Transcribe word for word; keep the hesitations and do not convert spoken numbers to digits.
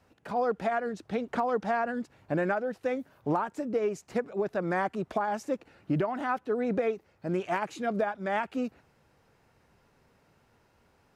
color patterns, pink color patterns. And another thing, lots of days tip it with a Mackie plastic. You don't have to rebate, and the action of that Mackie